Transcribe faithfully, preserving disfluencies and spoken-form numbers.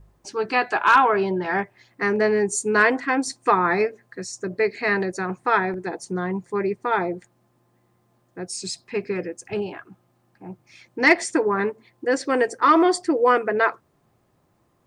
So we'll get the hour in there, and then it's nine times five, because the big hand is on five, that's nine forty-five. Let's just pick it, it's A M Okay. Next one, this one it's almost to one, but not